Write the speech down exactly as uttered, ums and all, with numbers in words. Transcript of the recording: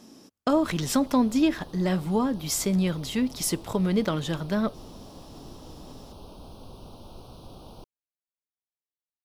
Or, ils entendirent la voix du Seigneur Dieu qui se promenait dans le jardin